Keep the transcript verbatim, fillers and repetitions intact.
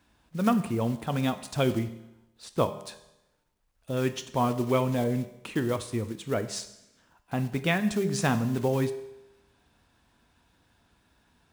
The monkey, on coming up to Toby, stopped, urged by the well-known curiosity of its race, and began to examine the boy's